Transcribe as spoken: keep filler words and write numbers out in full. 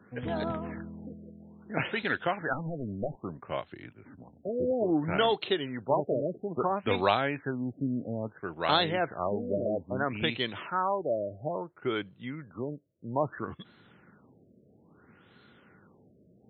Speaking of coffee, I'm having mushroom coffee this morning. Oh, no kidding. You bought the mushroom coffee? The Rise, have you seen ads for Rise? I have, oh, and I'm thinking, how the hell could you drink mushrooms?